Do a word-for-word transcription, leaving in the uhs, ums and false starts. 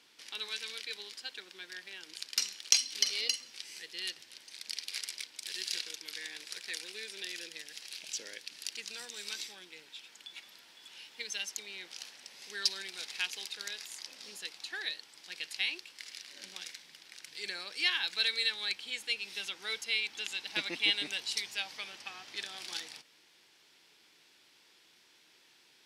Otherwise I wouldn't be able to touch it with my bare hands. You did? I did. I did touch it with my bare hands. Okay, we're losing Aiden here. That's alright. He's normally much more engaged. He was asking me if we were learning about castle turrets. He's like, turret? Like a tank? I'm like, you know, yeah, but I mean, I'm like, he's thinking, does it rotate? Does it have a cannon that shoots out from the top? You know, I'm like...